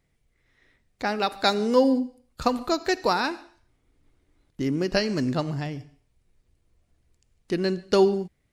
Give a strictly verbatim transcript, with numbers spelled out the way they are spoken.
Càng đọc càng ngu, không có kết quả, thì mới thấy mình không hay. Cho nên tu